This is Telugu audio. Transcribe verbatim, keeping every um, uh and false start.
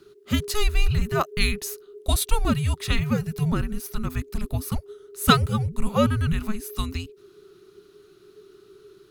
హెచ్ఐవి లేదా ఎయిడ్స్, కుష్టు మరియు క్షయవ్యాధితో మరణిస్తున్న వ్యక్తుల కోసం సంఘం గృహాలను నిర్వహిస్తుంది.